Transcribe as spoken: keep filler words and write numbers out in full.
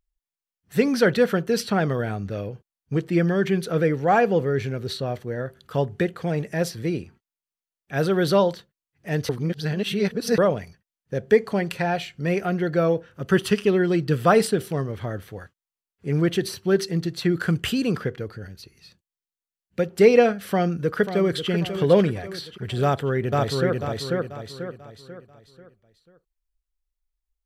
Things are different this time around, though, with the emergence of a rival version of the software called Bitcoin S V. As a result, and is growing, that Bitcoin Cash may undergo a particularly divisive form of hard fork, in which it splits into two competing cryptocurrencies. But data from the crypto from exchange the crypto Poloniex, exchange, which is operated, operated by Circle,